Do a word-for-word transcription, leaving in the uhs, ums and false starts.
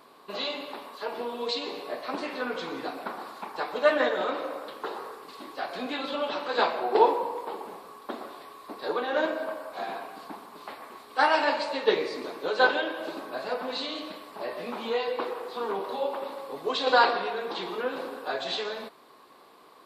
살포시 탐색전을 줍니다. 자, 그 다음에는 자, 등지는 손을 바꿔 잡고 자, 이번에는 따라가기 스텝 되겠습니다. 여자를 살포시 등 뒤에 손을 놓고 모셔다 드리는 기분을 주시면